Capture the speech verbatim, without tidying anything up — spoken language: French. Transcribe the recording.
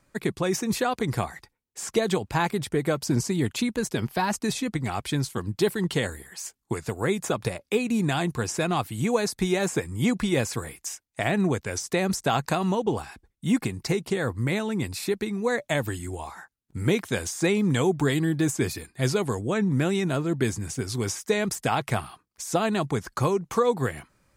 Marketplace and shopping cart. Schedule package pickups and see your cheapest and fastest shipping options from different carriers. With rates up to eighty-nine percent off U S P S and U P S rates. And with the Stamps dot com mobile app, you can take care of mailing and shipping wherever you are. Make the same no-brainer decision as over one million other businesses with Stamps dot com. Sign up with code PROGRAM.